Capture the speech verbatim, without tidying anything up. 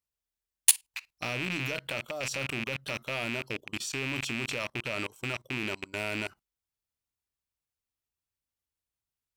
abiri gattako asatu gattako ana okubiseemu kimu kyakutaano ofuna kkumi na munaana.